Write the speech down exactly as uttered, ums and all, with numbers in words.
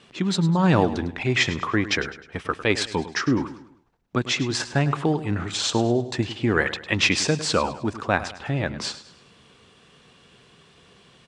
She was a mild and patient creature, if her face spoke truth, but she was thankful in her soul to hear it, and she said so with clasped hands.